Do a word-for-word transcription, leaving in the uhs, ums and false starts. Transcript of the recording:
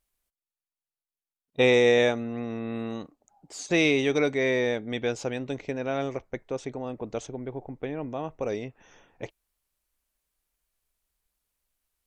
Eh, mm, sí, yo creo que mi pensamiento en general al respecto, así como de encontrarse con viejos compañeros, va más por ahí.